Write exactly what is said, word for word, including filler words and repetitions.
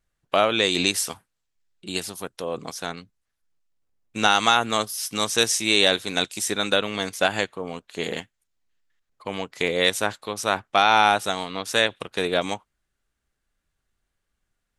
culpable y listo. Y eso fue todo, ¿no? O sea, nada más, no, no sé si al final quisieran dar un mensaje como que, como que esas cosas pasan o no sé, porque digamos,